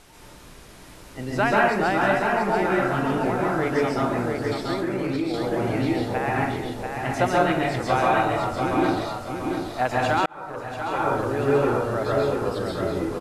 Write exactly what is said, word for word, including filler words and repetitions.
And designing is nice, create something extremely useful and useful package, and something that can survive as a child. As a child, really, really, really, really.